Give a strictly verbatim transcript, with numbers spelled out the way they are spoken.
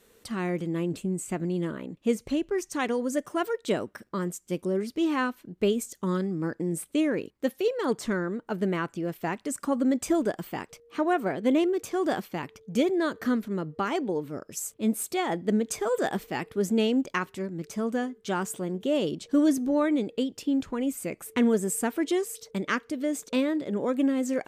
retired in nineteen seventy-nine. His paper's title was a clever joke on Stigler's behalf based on Merton's theory. The female term of the Matthew effect is called the Matilda effect. However, the name Matilda effect did not come from a Bible verse. Instead, the Matilda effect was named after Matilda Joslyn Gage, who was born in eighteen twenty-six and was a suffragist, an activist, and an organizer